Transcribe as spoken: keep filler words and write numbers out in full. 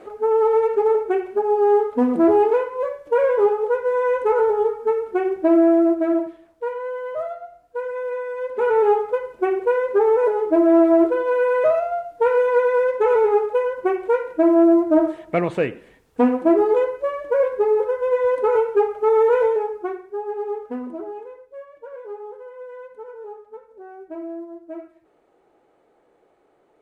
But we'll see.